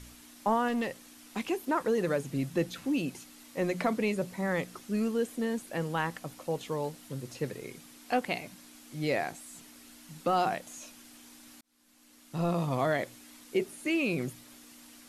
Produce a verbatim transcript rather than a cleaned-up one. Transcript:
On, I guess not really the recipe, the tweet, and the company's apparent cluelessness and lack of cultural sensitivity. Okay. Yes. But, oh, all right. It seems